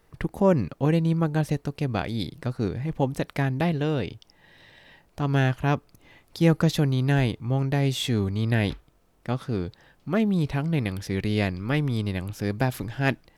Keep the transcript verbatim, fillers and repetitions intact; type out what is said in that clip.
ทุกคนโอเรนิมังกาเซโตเกบะอิก็คือให้ผมจัดการได้เลยต่อมาครับเกียวกะโชนิไนมงไดชูนิไนก็คือไม่มีทั้งในหนังสือเรียนไม่มีในหนังสือแบบฝึกหัด